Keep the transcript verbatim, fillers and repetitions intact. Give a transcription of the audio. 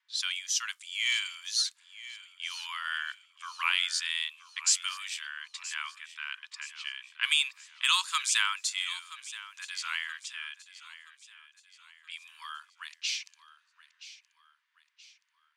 So you sort of use your Verizon exposure to now get that attention. I mean, it all comes down to the desire to be more rich.